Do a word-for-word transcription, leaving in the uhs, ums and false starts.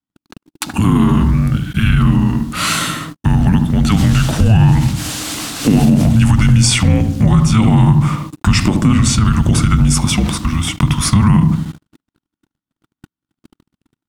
Euh, et euh, euh, voilà, comment dire, donc du coup, euh, au, au niveau des missions, on va dire euh, que je partage aussi avec le conseil d'administration, parce que je ne suis pas tout seul. Euh,